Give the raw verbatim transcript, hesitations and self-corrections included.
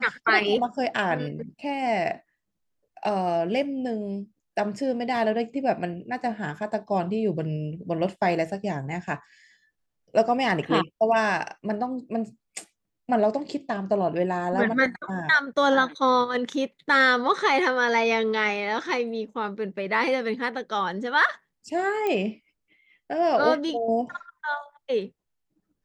อยากไปแต่ก็มาเคยอ่านแค่เอ่อเล่มหนึ่งจำชื่อไม่ได้แล้วด้วยที่แบบมันน่าจะหาฆาตกรที่อยู่บนบนรถไฟอะไรสักอย่างเนี่ยค่ะแล้วก็ไม่อ่านอีกเลยเพค่ะราะว่ามันต้องมันมันเราต้องคิดตามตลอดเวลาแล้เหมือนวมันมันต้องอ่านจำตัวละครคิดตามว่าใครทำอะไรยังไงแล้วใครมีความเป็นไปได้ที่จะเป็นฆาตกรใช่ปะใช่แล้วแบบเออโอ้โหบิ๊กเลย